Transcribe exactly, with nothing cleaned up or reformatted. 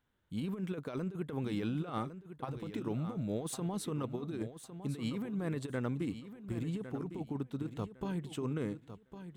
ஈவென்ட்ல கலந்துகிட்டவங்க எல்லாம் அதை பத்தி ரொம்ப மோசமா சொன்னபோது இந்த ஈவென்ட் மேனேஜரை நம்பி பெரிய பொறுப்பு கொடுத்தது தப்பாயிடுச்சோன்னு